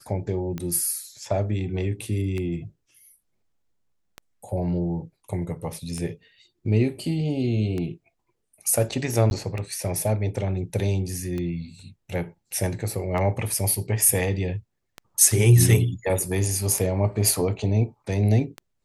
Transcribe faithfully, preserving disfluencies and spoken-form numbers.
conteúdos, sabe, meio que como, como que eu posso dizer? Meio que satirizando a sua profissão, sabe? Entrando em trends e pra- sendo que eu sou, é uma profissão super séria Sim, sim. e às vezes você é uma pessoa que nem tem nem